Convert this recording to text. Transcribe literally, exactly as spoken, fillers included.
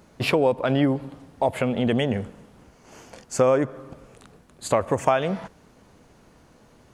show up a new option in the menu. So you start profiling.